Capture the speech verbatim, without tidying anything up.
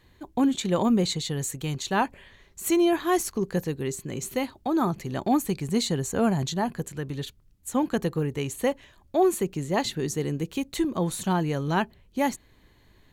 on üç ile on beş yaş arası gençler, Senior High School kategorisine ise on altı ile on sekiz yaş arası öğrenciler katılabilir. Son kategoride ise on sekiz yaş ve üzerindeki tüm Avustralyalılar yaş